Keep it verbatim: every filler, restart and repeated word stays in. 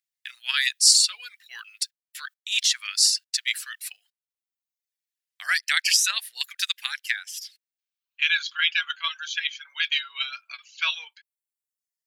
and why it's so important for each of us to be fruitful. All right, Doctor Self, welcome to the podcast. It is great to have a conversation with you, uh, a fellow